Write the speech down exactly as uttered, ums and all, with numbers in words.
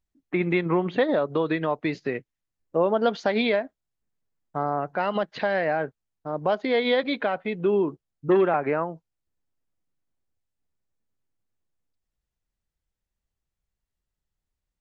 तीन दिन रूम से और दो दिन ऑफिस से, तो मतलब सही है। हाँ काम अच्छा है यार। हाँ बस यही है कि काफी दूर दूर आ गया हूँ।